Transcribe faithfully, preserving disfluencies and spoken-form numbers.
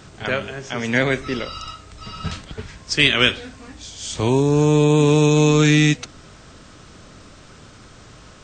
A, a mi nuevo estilo. Sí, a ver. Soy